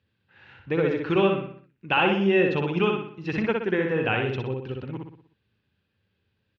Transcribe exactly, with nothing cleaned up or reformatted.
내가 이제 그런 나이에 접어 이런 이제 생각들에 대해 나이에 접어들었다는 건